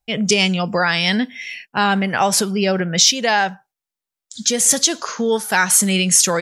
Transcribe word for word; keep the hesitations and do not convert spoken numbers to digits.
Daniel Bryan, um, and also Lyoto Machida. Just such a cool, fascinating story.